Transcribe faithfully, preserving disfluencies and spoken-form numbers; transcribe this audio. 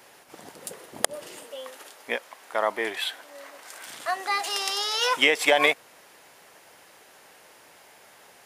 Ya, Caraberries. Om Daddy. Yes, Yani.